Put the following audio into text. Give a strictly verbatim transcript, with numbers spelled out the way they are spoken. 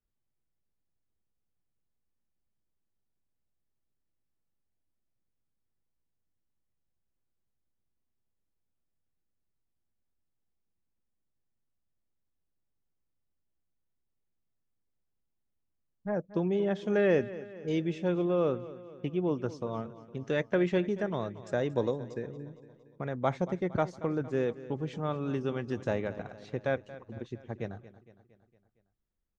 হ্যাঁ, তুমি আসলে এই বিষয়গুলো ঠিকই বলতেছো। আর কিন্তু একটা বিষয় কি জানো, যাই বলো যে মানে বাসা থেকে কাজ করলে যে প্রফেশনালিজমের যে জায়গাটা, সেটা আর কি খুব বেশি থাকে না।